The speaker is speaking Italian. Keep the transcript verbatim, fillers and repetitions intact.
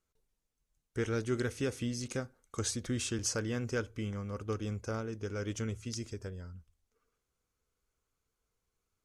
Per la geografia fisica costituisce il saliente alpino nord-orientale della regione fisica italiana.